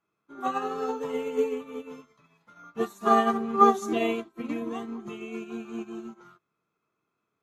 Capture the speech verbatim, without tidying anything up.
valley. This land was made for you and me.